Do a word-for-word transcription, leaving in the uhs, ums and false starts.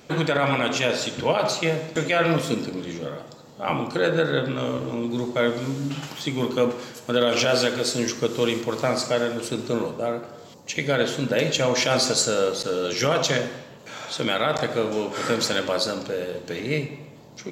Eram în aceeași situație, eu chiar nu sunt îngrijorat. Am încredere în, în grupul. Sigur că mă deranjează că sunt jucători importanți care nu sunt în lot, dar cei care sunt aici au șansă să, să joace, să-mi arate că putem să ne bazăm pe, pe ei.